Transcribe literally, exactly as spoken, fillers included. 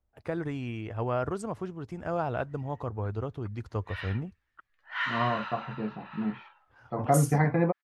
كالوري، هو الرز ما فيهوش بروتين قوي على قد ما هو كربوهيدرات ويديك طاقه، فاهمني؟ اه صح كده، صح ماشي. طب كمل، في بس حاجة تانية بقى؟